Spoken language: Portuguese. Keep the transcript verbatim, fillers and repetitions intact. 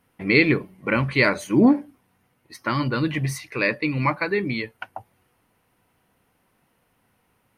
Vermelho, branco e azul? Está andando de bicicleta em uma academia.